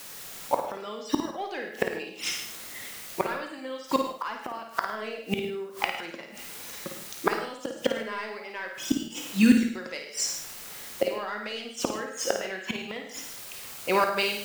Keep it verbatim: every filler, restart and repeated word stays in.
or from those who are older than me. When I was in middle school, I thought I knew everything. My little sister and I were in our peak YouTuber phase. They were our main source of entertainment. They were our main